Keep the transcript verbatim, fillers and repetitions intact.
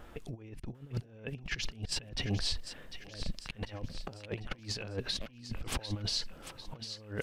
with one of the interesting settings that can help uh, increase uh, speed performance on your